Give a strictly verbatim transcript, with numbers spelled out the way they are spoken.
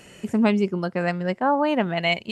Sometimes you can look at them and be like, oh, wait a minute.